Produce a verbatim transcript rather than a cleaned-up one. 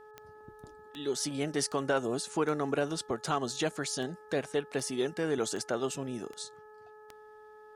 Los siguientes condados fueron nombrados por Thomas Jefferson, tercer presidente de los Estados Unidos.